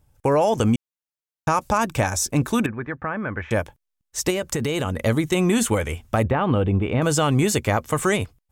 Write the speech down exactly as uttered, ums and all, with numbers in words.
For all the top podcasts included with your Prime membership. Stay up to date on everything newsworthy by downloading the Amazon Music app for free